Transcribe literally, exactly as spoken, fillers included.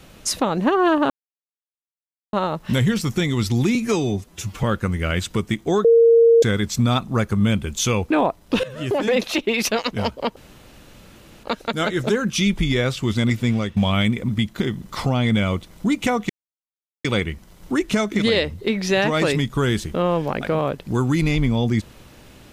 It's fun. Ha ha ha. Now, here's the thing. It was legal to park on the ice, but the org said it's not recommended. So, no. You think, yeah. Now, if their G P S was anything like mine, I'd be crying out, recalculating. Recalculating. Yeah, exactly. Drives me crazy. Oh, my God. I, we're renaming all these